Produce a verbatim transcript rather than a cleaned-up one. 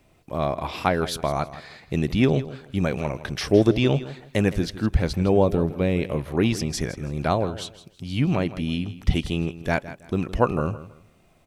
uh, a higher spot in the deal. You might want to control the deal. And if this group has no other way of raising, say, that million dollars, you might be taking that limited partner